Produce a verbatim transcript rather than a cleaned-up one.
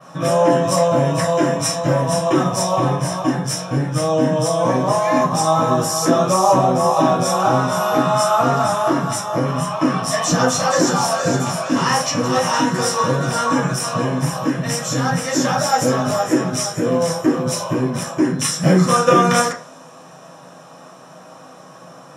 امشب شب شب هر کی میخواد هر کاری بکنم امشب یه شب اصلا خدا